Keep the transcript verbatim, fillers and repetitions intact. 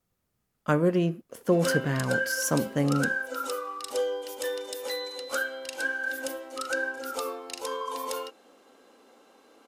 I really thought about something.